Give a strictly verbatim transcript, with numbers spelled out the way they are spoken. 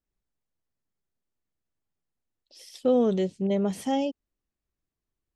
そうですね。まあ、最